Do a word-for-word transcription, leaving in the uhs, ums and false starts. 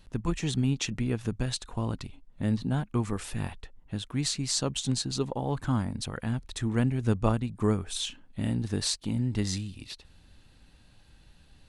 The butcher's meat should be of the best quality, and not over-fat, as greasy substances of all kinds are apt to render the body gross and the skin diseased.